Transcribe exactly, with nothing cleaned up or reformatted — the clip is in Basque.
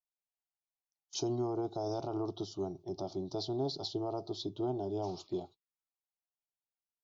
Soinu-oreka ederra lortu zuen, eta fintasunez azpimarratu zituen area guztiak.